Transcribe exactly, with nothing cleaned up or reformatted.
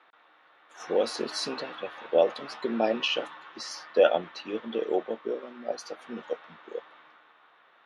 Vorsitzender der Verwaltungsgemeinschaft ist der amtierende Oberbürgermeister von Rottenburg.